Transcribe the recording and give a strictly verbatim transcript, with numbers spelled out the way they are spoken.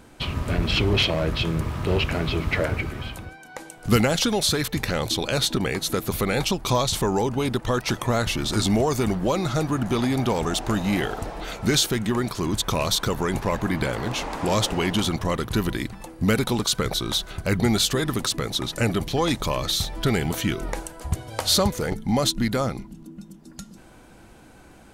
and suicides and those kinds of tragedies. The National Safety Council estimates that the financial cost for roadway departure crashes is more than one hundred billion dollars per year. This figure includes costs covering property damage, lost wages and productivity, medical expenses, administrative expenses, and employee costs, to name a few. Something must be done.